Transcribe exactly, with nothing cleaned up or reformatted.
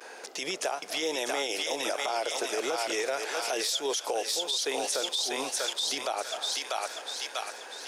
attività viene meno una parte della fiera al suo scopo senza alcun dibattito.